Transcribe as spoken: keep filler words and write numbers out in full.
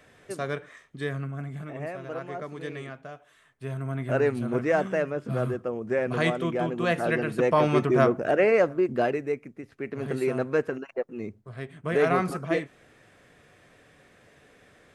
सागर, जय हनुमान ज्ञान गुण है सागर, आगे का मुझे नहीं ब्रह्मास्मि। आता। जय हनुमान ज्ञान अरे गुण सागर। मुझे आता है, मैं सुना देता हूँ। जय भाई हनुमान तू तू ज्ञान तू गुण सागर, एक्सीलेटर से जय पाँव मत कपीति उठा। लोक। अरे अभी गाड़ी देख कितनी स्पीड में चल भाई रही है, साहब, नब्बे चल रही है अपनी। भाई भाई जय आराम से घोषणा के। भाई।